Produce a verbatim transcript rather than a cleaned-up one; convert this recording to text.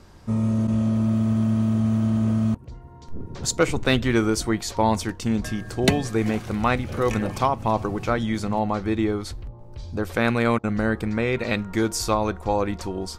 A special thank you to this week's sponsor, T N T Tools. They make the Mighty Probe and the Top Hopper, which I use in all my videos. They're family owned, American made, and good solid quality tools.